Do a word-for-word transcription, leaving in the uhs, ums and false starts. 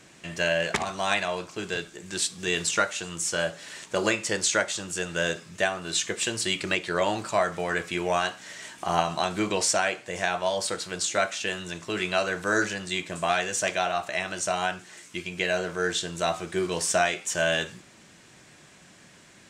And uh, online, I'll include the the instructions, uh, the link to instructions in the down in the description, so you can make your own cardboard if you want. Um, on Google site, they have all sorts of instructions, including other versions you can buy. This I got off Amazon. You can get other versions off of Google site. Uh,